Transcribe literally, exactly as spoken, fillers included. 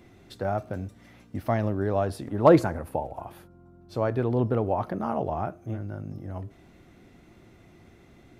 step, and you finally realize that your leg's not going to fall off. So I did a little bit of walking, not a lot, and then, you know,